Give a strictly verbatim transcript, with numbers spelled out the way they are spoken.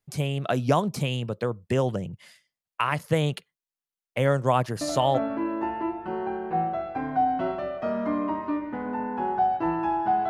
team, a young team, but they're building. I think Aaron Rodgers saw.